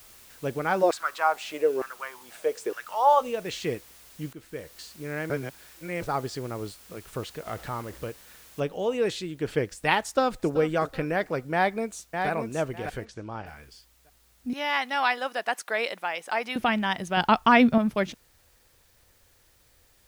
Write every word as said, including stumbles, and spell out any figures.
Like when I lost my job, she didn't run away. We fixed it. Like all the other shit you could fix. You know what I mean? And then obviously when I was like first a comic, but like all the other shit you could fix. That stuff, the stuff way y'all connect like magnets, magnets that'll never magnets. get fixed in my eyes. Yeah, no, I love that. That's great advice. I do find that as well. I, I unfortunately.